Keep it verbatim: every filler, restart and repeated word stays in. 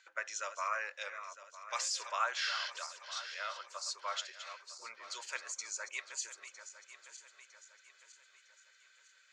bei dieser Wahl, ähm, was zur Wahl stand, ja, und was zur Wahl steht. Und insofern ist dieses Ergebnis jetzt nicht das Ergebnis.